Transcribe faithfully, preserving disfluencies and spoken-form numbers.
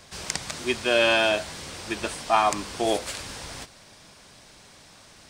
with the with the um, pork.